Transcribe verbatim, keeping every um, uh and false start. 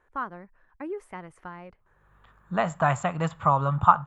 Father, are you satisfied? Let's dissect this problem part